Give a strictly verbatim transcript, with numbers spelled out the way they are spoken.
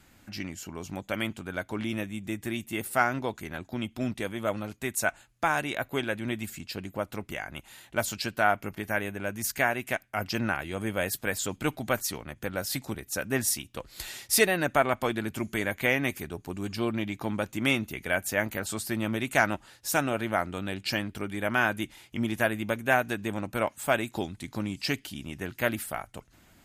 sullo smottamento della collina di detriti e fango che in alcuni punti aveva un'altezza pari a quella di un edificio di quattro piani. La società proprietaria della discarica a gennaio aveva espresso preoccupazione per la sicurezza del sito. C N N parla poi delle truppe irachene che dopo due giorni di combattimenti e grazie anche al sostegno americano stanno arrivando nel centro di Ramadi. I militari di Baghdad devono però fare i conti con i cecchini del califfato.